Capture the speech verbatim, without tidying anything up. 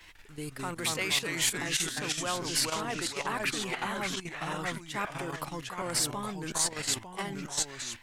The, the conversations, as you so well described it, you actually have a chapter called correspondence, and